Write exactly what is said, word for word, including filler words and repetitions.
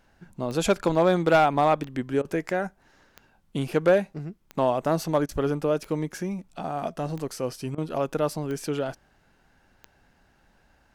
No, začiatkom novembra mala byť biblioteka Inchebe, uh-huh. no a tam som mal ísť prezentovať komiksy a tam som to chcel stihnúť, ale teraz som zistil, že